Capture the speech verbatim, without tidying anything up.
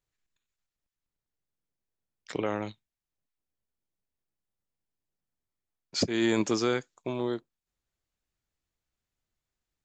Claro. Sí, entonces como que